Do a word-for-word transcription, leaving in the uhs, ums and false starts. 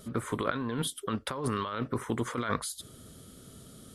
bevor du annimmst und tausendmal, bevor du verlangst.